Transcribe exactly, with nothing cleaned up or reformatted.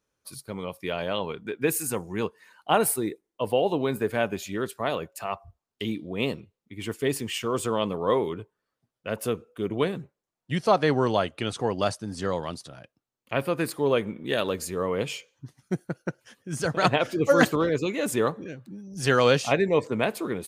just coming off the I L. But th- this is a real, honestly, of all the wins they've had this year, it's probably like top eight win because you're facing Scherzer on the road. That's a good win. You thought they were like going to score less than zero runs tonight. I thought they'd score like, yeah, like zero-ish. Zero. After the first three, I was like, yeah, zero. Yeah. Zero-ish. I didn't know if the Mets were going to